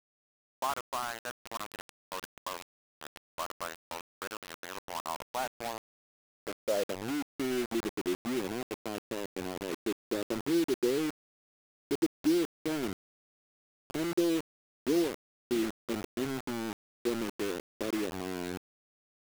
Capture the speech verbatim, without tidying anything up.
Spotify, that's the one I'm getting promoted most. Spotify is most readily available on all the platforms. Subscribe on YouTube, leave us a review on all the podcasts and all that good stuff. I'm here today with a dear friend, Kendall York, who's an indie filmmaker, buddy of mine.